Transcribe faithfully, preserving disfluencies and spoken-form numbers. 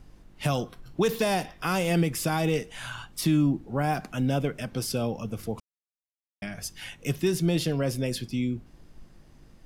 help. With that, I am excited to wrap another episode of the Forecast. If this mission resonates with you,